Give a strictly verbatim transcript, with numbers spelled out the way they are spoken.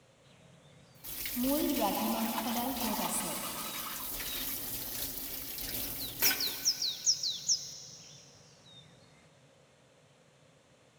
মোৰ দ্ৰাঘিমাংশডাল ক'ত আছে?